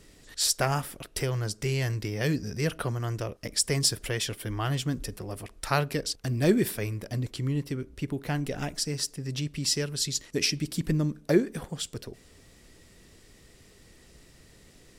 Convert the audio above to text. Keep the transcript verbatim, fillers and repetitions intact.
Staff are telling us day in, day out that they're coming under extensive pressure from management to deliver targets, and now we find that in the community people can't get access to the G P services that should be keeping them out of hospital.